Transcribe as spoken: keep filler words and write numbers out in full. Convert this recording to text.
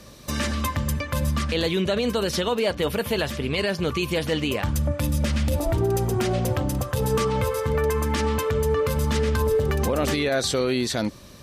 El Ayuntamiento de Segovia te ofrece las primeras noticias del día. Buenos días, soy Santiago.